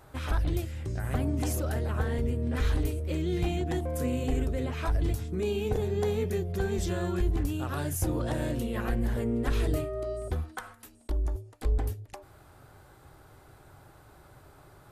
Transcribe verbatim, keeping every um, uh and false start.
حقلي عندي سؤال عن النحلة اللي بتطير بالحقل، مين اللي بده يجاوبني عسؤالي عن هالنحلة؟